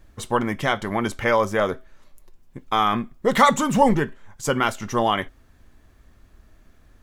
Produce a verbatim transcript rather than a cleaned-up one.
Sporting the captain, one as pale as the other. Um, the captain's wounded, said Master Trelawney.